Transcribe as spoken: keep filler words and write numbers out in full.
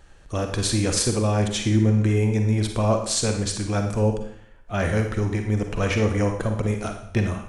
"Glad to see a civilized human being in these parts," said Mister Glenthorpe. "I hope you'll give me the pleasure of your company at dinner."